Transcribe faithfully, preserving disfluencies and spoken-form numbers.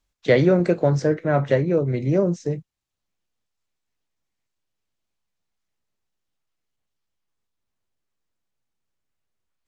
जाइए उनके कॉन्सर्ट में, आप जाइए और मिलिए उनसे।